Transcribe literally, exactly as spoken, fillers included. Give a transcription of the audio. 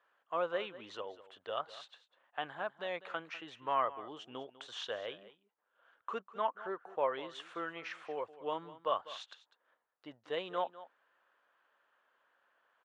Are they resolved to dust, and have their country's marbles naught to say? Could not her quarries furnish forth one bust, did they not